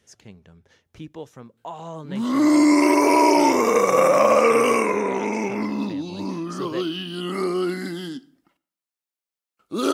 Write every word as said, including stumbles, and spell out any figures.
kingdom. People from all nations. So that